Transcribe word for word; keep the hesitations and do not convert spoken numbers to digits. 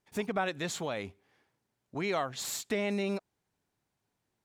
Think about it this way. We are standing